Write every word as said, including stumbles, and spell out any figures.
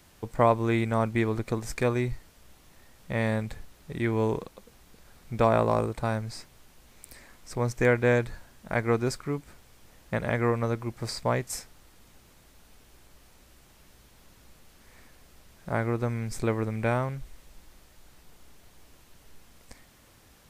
will probably not be able to kill the skelly, and you will die a lot of the times. So once they are dead, aggro this group and aggro another group of smites. Aggro them and sliver them down.